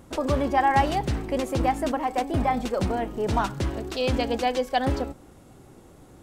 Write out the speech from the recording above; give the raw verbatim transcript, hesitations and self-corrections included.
Pengguna jalan raya kena sentiasa berhati-hati dan juga berhemah. Okey, jaga-jaga sekarang cepat.